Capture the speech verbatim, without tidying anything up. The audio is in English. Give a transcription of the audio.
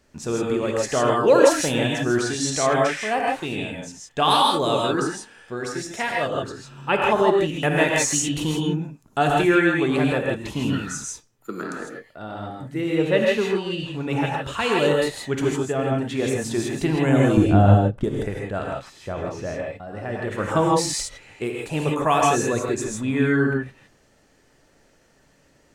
So it would be like Star Wars fans versus Star Trek fans. Dog lovers versus cat lovers. I call it the M X C team uh, theory, where you have to have the teams. Uh, they eventually, when they had the pilot, which was done on the G S N studio, it didn't really uh, get picked up, shall we say. Uh, they had a different host. It came across as like this weird